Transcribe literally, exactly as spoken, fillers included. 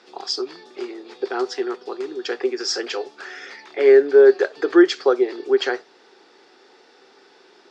awesome, and the bounce handler plugin, which I think is essential, and the the bridge plugin, which I